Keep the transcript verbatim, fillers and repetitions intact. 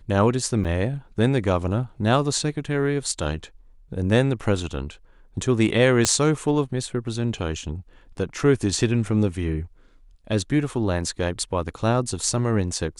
Now it is the mayor, then the governor, now the secretary of state, and then the president, until the air is so full of misrepresentation that truth is hidden from the view, as beautiful landscapes by the clouds of summer insects